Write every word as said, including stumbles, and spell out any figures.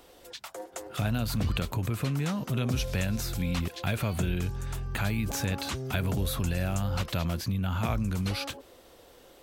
Rainer ist ein guter Kumpel von mir und er mischt Bands wie Alphaville, K I Z, Alvaro Soler, hat damals Nina Hagen gemischt.